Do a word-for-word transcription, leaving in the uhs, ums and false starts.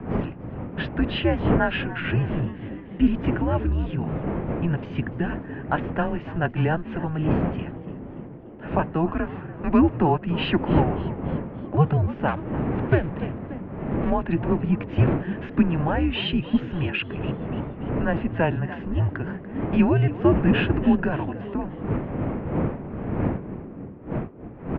что часть наших жизней перетекла в нее и навсегда осталась на глянцевом листе. Фотограф был тот еще клоун. Вот он сам, в центре, смотрит в объектив с понимающей усмешкой. На официальных снимках его лицо дышит благородством.